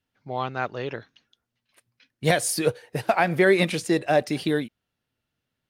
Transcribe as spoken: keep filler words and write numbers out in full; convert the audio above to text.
More on that later. Yes, I'm very interested uh, to hear